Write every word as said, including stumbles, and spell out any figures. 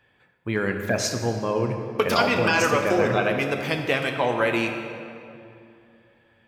we are in festival mode. But time didn't matter before that. I mean, the pandemic already